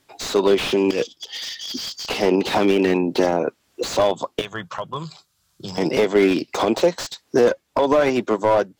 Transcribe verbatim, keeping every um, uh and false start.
solution that can come in and uh, solve every problem in every context. That although he provide